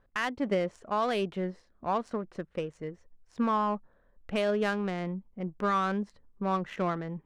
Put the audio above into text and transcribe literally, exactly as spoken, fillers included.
Add to this all ages, all sorts of faces, small, pale young men, and bronzed longshoremen.